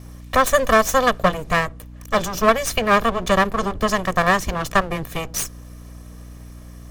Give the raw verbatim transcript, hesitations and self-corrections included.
Cal centrar-se en la qualitat. Els usuaris finals rebutjaran productes en català si no estan ben fets.